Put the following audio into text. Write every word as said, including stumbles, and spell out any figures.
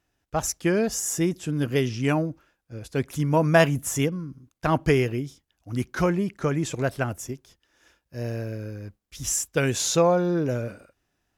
parce que c'est une région, euh, c'est un climat maritime, tempéré. On est collé, collé sur l'Atlantique. Euh, puis c'est un sol euh,